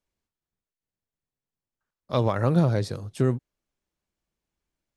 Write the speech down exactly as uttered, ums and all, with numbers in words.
啊，晚上看还行，就是